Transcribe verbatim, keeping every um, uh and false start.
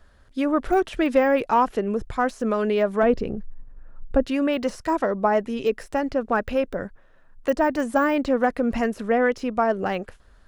You reproach me very often with parsimony of writing, but you may discover by the extent of my paper that I design to recompense rarity by length.